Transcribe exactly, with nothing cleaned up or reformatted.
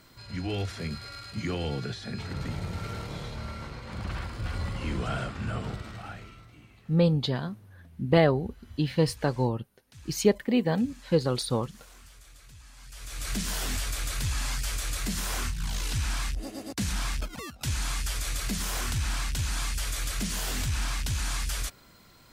You all think you're the center of the universe. You have no idea. Menja, beu i fes-te gord. I si et criden, fes el sord.